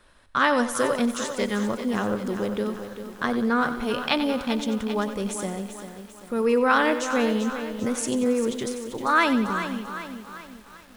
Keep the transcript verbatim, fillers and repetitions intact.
I was so interested in looking out of the window, I did not pay any attention to what they said, for we were on a train and the scenery was just flying by.